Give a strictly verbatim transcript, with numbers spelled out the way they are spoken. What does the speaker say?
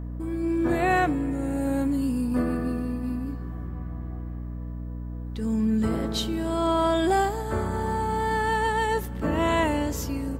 Remember me. Don't let your life pass you